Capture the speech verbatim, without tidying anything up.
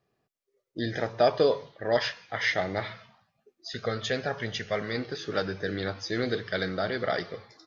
Il trattato Rosh Hashanah si concentra principalmente sulla determinazione del calendario ebraico.